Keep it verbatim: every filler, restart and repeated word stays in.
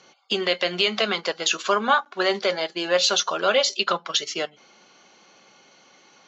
Independientemente de su forma, pueden tener diversos colores y composiciones.